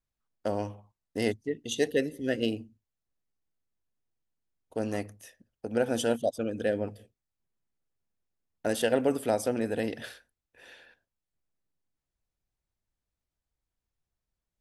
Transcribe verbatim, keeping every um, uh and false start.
اه، ايه الشر- الشركة دي اسمها ايه؟ كونكت. خد بالك انا شغال في العاصمة الإدارية برضه. انا شغال برضه في العاصمة الإدارية.